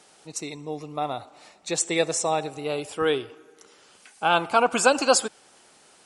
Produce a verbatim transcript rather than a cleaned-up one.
community in Malden Manor, just the other side of the A three, and kind of presented us with